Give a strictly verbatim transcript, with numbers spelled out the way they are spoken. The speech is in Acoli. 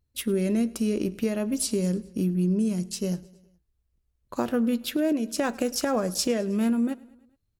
cwene tye i pyera abicel i wi mia acel. Koto obic cwer ni cake cawa acel meno